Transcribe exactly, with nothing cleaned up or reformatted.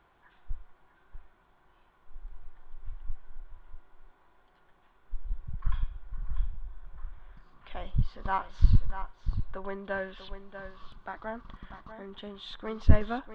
Okay, so that's so that's the Windows the Windows background. background. And change screensaver.